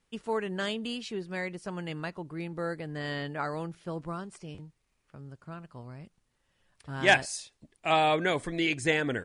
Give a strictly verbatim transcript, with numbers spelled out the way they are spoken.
eighty-four to ninety, she was married to someone named Michael Greenberg, and then our own Phil Bronstein from the Chronicle, right? Uh, yes. Uh, no, from the Examiner.